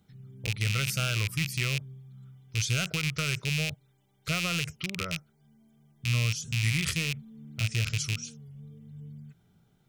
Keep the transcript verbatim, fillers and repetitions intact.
o quien reza el oficio, pues se da cuenta de cómo cada lectura nos dirige hacia Jesús.